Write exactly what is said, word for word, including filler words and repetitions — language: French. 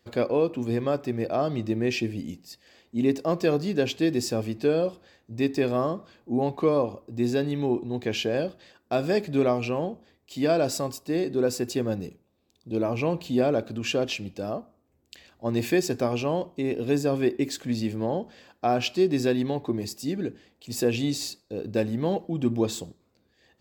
Il est interdit d'acheter des serviteurs, des terrains ou encore des animaux non cachers avec de l'argent qui a la sainteté de la septième année, de l'argent qui a la Kedushat Shemitah. En effet, cet argent est réservé exclusivement à acheter des aliments comestibles, qu'il s'agisse d'aliments ou de boissons.